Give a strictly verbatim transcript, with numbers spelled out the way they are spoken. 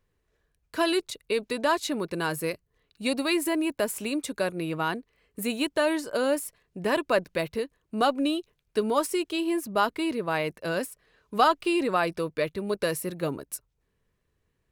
کھلٕچ ابتدا چھِ متنازعہ، یوٚدوے زن یہِ تسلیم چھُ کرنہٕ یِوان زِ یہِ طرز ٲس دھرپد پٮ۪ٹھ مبنی تہٕ موسیقی ہٕنٛز باقی رِوایت ٲس واقی رِوایتو پٮ۪ٹھ مُتٲثر گٔمٕژ۔